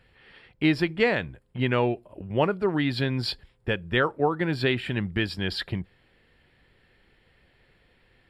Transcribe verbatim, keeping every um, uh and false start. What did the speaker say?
is, again, you know, one of the reasons that their organization and business can